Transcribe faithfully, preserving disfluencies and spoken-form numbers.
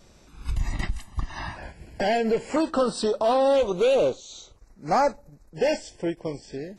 And the frequency of this, not this frequency,